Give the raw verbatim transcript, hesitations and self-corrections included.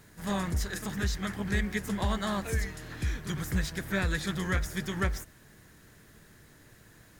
Wand ist doch nicht mein Problem, geh zum Ohrenarzt. Du bist nicht gefährlich und du rappst, wie du rappst.